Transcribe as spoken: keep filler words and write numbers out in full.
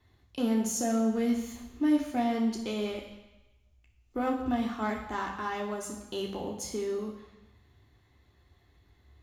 And so with my friend, it broke my heart that I wasn't able to